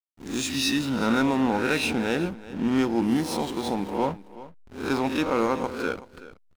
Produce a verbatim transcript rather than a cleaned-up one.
Je suis saisi d'un amendement rédactionnel, numéro mille cent soixante-trois, présenté par le rapporteur.